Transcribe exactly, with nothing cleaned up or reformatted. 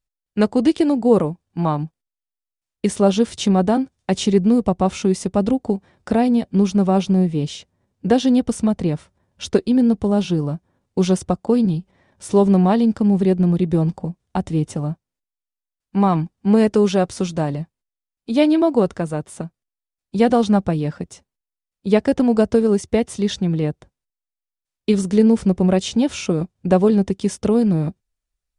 На Кудыкину гору, мам. И сложив в чемодан очередную попавшуюся под руку крайне нужно важную вещь, даже не посмотрев, что именно положила, уже спокойней, словно маленькому вредному ребенку, ответила. Мам, мы это уже обсуждали. Я не могу отказаться. Я должна поехать. Я к этому готовилась пять с лишним лет. И взглянув на помрачневшую, довольно-таки стройную